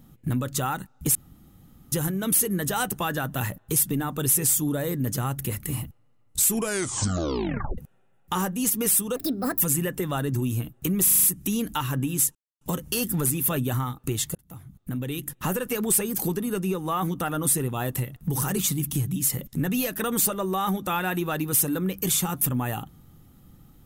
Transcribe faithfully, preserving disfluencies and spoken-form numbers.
Number चार, इस जहन्नम से नजात पा जाता है, इस बिना पर इसे सूरह नजात कहते हैं। सूरह अहादीस में सूरत की बहुत फजीलतें वारिद हुई हैं। इनमें से तीन अहादीस और एक वजीफा यहाँ पेश करता हूँ। नंबर एक, हजरत अबू सईद खुदरी रदियल्लाहु ताला अन्हु से रिवायत है, बुखारी शरीफ की हदीस है। नबी अकरम सल्लल्लाहु ताला अलैहि वसल्लम ने इरशाद फरमाया,